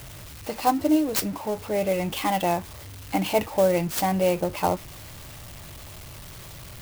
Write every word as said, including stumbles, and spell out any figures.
The company was incorporated in Canada and headquartered in San Diego, California.